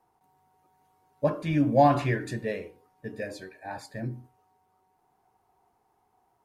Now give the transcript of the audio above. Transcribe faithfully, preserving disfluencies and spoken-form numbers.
"What do you want here today?" the desert asked him.